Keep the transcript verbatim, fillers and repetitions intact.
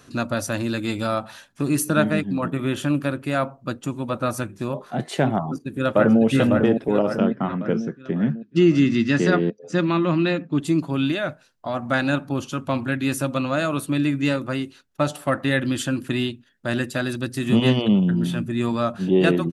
इतना पैसा ही लगेगा। तो इस तरह का हम्म एक हम्म। मोटिवेशन करके आप बच्चों को बता सकते हो। अच्छा हाँ, उससे फिर अपना ड्रीम प्रमोशन पे थोड़ा सा काम कर सकते हैं जी जी जी, जैसे आप, कि जैसे मान लो हमने कोचिंग खोल लिया और बैनर पोस्टर पंपलेट ये सब बनवाया और उसमें लिख दिया भाई फर्स्ट फोर्टी एडमिशन फ्री, पहले चालीस बच्चे जो भी एडमिशन हम्म फ्री होगा। ये या तो